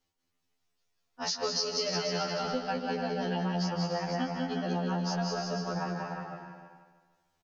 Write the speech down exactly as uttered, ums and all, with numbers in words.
Es considera una font divertida de la dansa moderna i de la dansa contemporània.